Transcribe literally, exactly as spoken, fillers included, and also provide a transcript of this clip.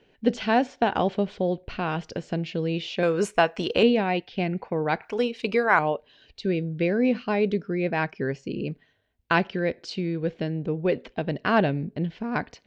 The test that AlphaFold passed essentially shows that the A I can correctly figure out to a very high degree of accuracy, accurate to within the width of an atom, in fact,